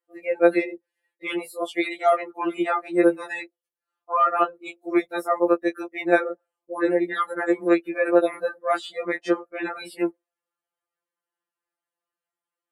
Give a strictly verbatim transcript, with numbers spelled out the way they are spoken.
என்பது டென்னிஸ் ஆஸ்திரேலியாவின் கொள்கையாக இருந்தது. ஆனால் இக்குறித்த சம்பவத்துக்கு பின்னர் உடனடியாக நடைமுறைக்கு வருவதாக ரஷ்யா மற்றும் பெலாரஸ்